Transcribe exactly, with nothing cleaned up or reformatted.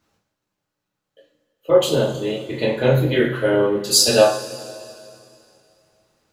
Fortunately, you can configure Chrome to set up